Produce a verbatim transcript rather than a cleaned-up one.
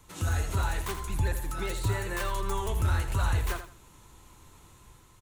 Nightlife, biznesy w mieście neonów. Nightlife.